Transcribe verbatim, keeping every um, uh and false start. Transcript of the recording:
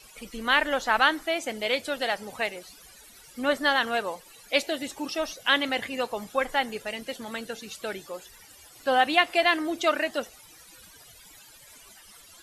legitimar los avances en derechos de las mujeres. No es nada nuevo. Estos discursos han emergido con fuerza en diferentes momentos históricos. Todavía quedan muchos retos